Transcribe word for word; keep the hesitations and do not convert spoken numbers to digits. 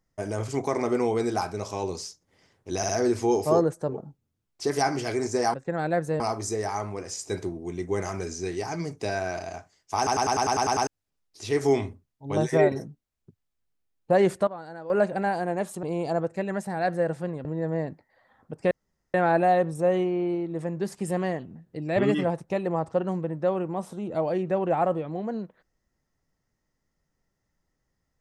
لا مفيش مقارنه بينه وبين اللي عندنا خالص. اللاعب اللي فوق فوق. خالص طبعا. شايف يا عم شغالين ازاي يا عم؟ بتكلم على لاعب زي. بيلعب ازاي يا عم، والاسيستنت والاجوان عامله ازاي يا عم انت؟ فعال عال عال عال عال عال. انت شايفهم والله ولا ايه؟ فعلا. شايف طبعا. انا بقول لك، انا انا نفسي من ايه، انا بتكلم مثلا على لاعب زي رافينيا من زمان. بتكلم على لاعب زي ليفاندوسكي زمان. اللعيبه ديت لو مم. هتتكلم وهتقارنهم بين الدوري المصري او اي دوري عربي عموما،